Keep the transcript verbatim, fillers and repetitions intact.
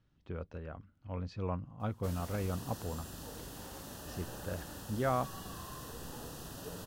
työtä ja olin silloin aikoinaan Reijon apuna sitten. Ja